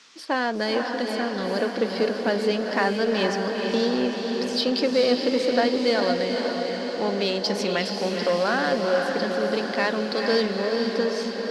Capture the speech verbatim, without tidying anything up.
Cansada, aí eu falei assim: "Ah não, agora eu prefiro fazer em casa mesmo", e tinha que ver a felicidade dela, né. O ambiente, assim, mais controlado, as crianças brincaram todas juntas.